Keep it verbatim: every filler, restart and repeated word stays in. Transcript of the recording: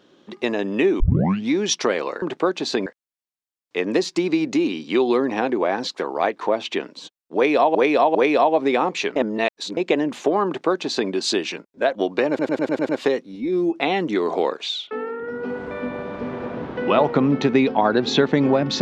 in a new used trailer to purchasing. In this D V D, you'll learn how to ask the right questions, weigh all, weigh all, weigh all of the options, and next make an informed purchasing decision that will benefit you and your horse. Welcome to the Art of Surfing website.